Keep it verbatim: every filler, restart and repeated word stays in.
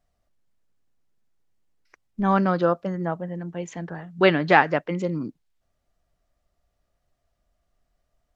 No, no, yo pensé, no pensé en un país tan raro. Bueno, ya, ya pensé en uno.